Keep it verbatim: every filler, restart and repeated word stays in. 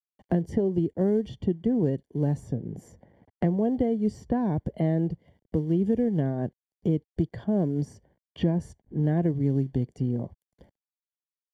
until the urge to do it lessens. And one day you stop, and believe it or not, it becomes just not a really big deal.